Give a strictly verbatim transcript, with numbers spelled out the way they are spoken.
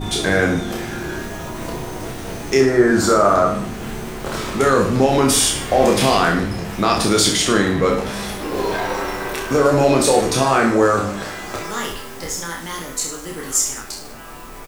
And it is, uh, there are moments all the time, not to this extreme, but there are moments all the time where a like does not matter to a Liberty Scout.